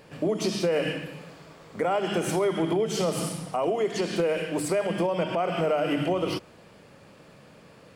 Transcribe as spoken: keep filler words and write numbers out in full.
učite, gradite svoju budućnost, a uvijek ćete u svemu tome partnera i podršku